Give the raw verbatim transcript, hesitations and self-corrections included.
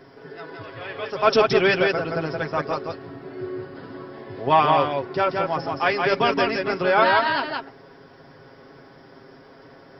Să faci o piruetă pentru telespectator. Wow, chiar frumoasă. Ai întrebări de nici pentru ea? Da, da, da.